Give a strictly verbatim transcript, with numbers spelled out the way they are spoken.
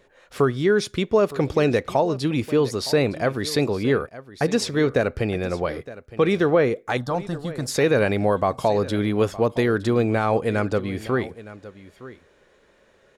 For years, people have complained that Call of Duty feels the same every single year. I disagree with that opinion in a way. But either way, I don't think you can say that anymore about Call of Duty with what they are doing now in M W three.